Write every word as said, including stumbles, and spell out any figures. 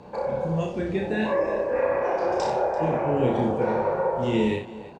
Come up and get that. Good boy, Jupiter. Yeah.